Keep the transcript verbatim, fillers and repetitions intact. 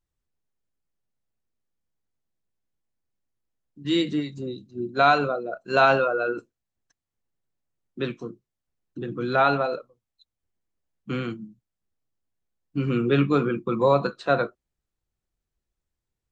जी जी जी जी, लाल वाला, लाल वाला। बिल्कुल बिल्कुल, लाल वाला। हम्म हम्म, बिल्कुल बिल्कुल, बहुत अच्छा रख।